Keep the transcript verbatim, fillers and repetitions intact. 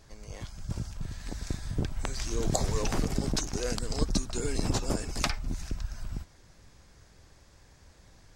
in here. There's the old coil that won't do that and it won't do dirty inside.